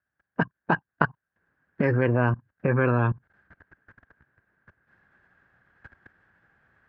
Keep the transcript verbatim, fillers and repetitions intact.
Es verdad, es verdad.